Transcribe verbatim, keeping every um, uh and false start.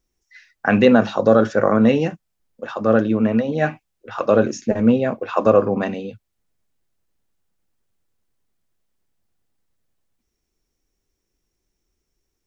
عندنا الحضارة الفرعونية والحضارة اليونانية والحضارة الإسلامية والحضارة الرومانية.